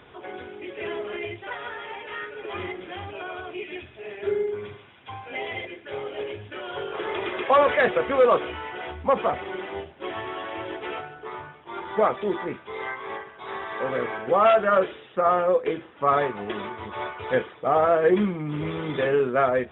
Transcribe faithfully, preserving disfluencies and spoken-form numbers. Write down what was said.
Ho l'orchestra, più veloce. Ma fa. One, two, three. Guarda, sarò il fai, e fai delight.